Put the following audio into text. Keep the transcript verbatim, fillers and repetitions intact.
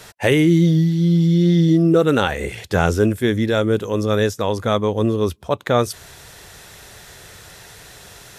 Hey, Norderney, da sind wir wieder mit unserer nächsten Ausgabe unseres Podcasts.